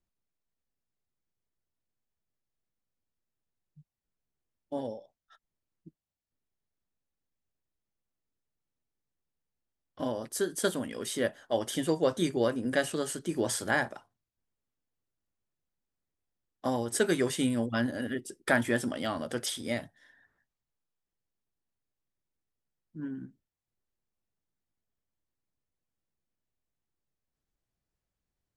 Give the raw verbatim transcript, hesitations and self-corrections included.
哦哦，这这种游戏哦，我听说过帝国，你应该说的是帝国时代吧？哦，这个游戏你玩呃感觉怎么样了？的体验？嗯，